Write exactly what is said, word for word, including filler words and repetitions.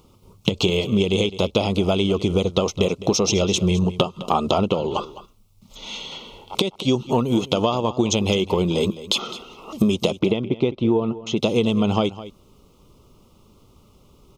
Tekee mieli heittää tähänkin väliin jokin vertaus derkkusosialismiin, mutta antaa nyt olla. Ketju on yhtä vahva kuin sen heikoin lenkki. Mitä pidempi ketju on, sitä enemmän haittaa.